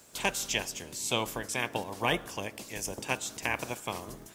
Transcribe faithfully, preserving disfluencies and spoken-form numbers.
Touch gestures. So for example, a right click is a touch tap of the phone.